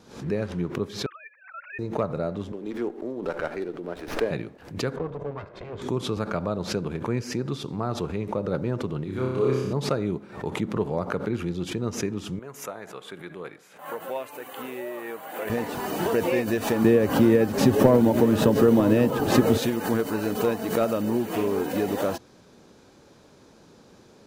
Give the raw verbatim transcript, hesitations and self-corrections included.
dez mil profissionais enquadrados no nível um da carreira do magistério. De acordo com Martins, os cursos acabaram sendo reconhecidos, mas o reenquadramento do nível dois não saiu, o que provoca prejuízos financeiros mensais aos servidores. A proposta que a gente pretende defender aqui é de que se forme uma comissão permanente, se possível com representante de cada núcleo de educação.